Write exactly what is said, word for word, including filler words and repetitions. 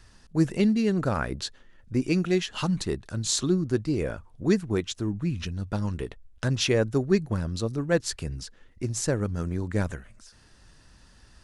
With Indian guides, the English hunted and slew the deer with which the region abounded, and shared the wigwams of the redskins in ceremonial gatherings.